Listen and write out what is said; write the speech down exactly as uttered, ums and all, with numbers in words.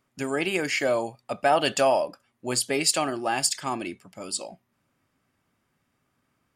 The radio show "About a Dog" was based on her last comedy proposal.